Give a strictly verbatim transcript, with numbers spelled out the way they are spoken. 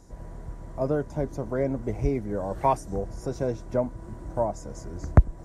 Other types of random behavior are possible, such as jump processes.